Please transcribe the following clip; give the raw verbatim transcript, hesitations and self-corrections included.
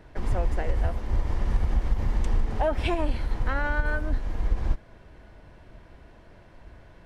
I'm so excited though. Okay, um,